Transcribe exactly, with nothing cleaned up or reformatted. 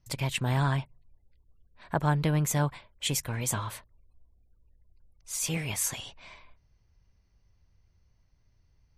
to catch my eye. Upon doing so, she scurries off. Seriously,